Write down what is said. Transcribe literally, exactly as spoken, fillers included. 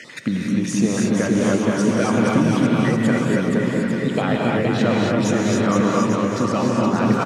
Spedizione Galliano, die beiden Gesellschaften zusammen